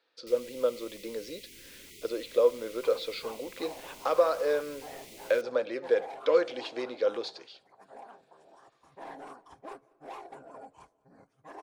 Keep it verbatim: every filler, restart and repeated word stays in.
zusammen, wie man so die Dinge sieht. Also ich glaube, mir wird das schon gut gehen. Aber ähm, also mein Leben wäre deutlich weniger lustig.